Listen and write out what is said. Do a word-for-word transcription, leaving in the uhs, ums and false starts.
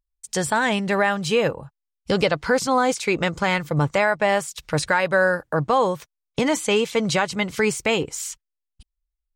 It's designed around you. You'll get a personalized treatment plan from a therapist, prescriber, or both in a safe and judgment-free space.